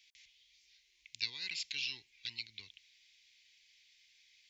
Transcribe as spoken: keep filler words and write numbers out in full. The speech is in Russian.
Давай расскажу анекдот.